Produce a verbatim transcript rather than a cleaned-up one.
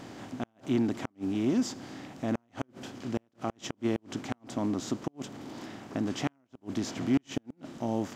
uh, in the coming years, and I hope that I shall be able to count on the support and the charitable distribution of